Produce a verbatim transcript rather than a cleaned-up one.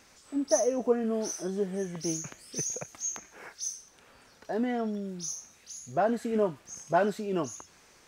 انت ايو كوينو ازي هزبي امام بانسينوم بانسينوم